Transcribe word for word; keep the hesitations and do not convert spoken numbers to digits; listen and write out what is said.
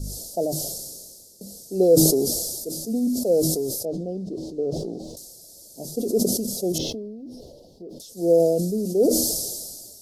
colour. Blurple. The blue purple, so I've named it Blurple. I put it with the Peep Toe shoes, which were new looks.